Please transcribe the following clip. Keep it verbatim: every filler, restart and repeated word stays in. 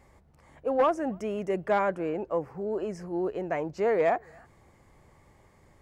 It was indeed a gathering of who is who in Nigeria,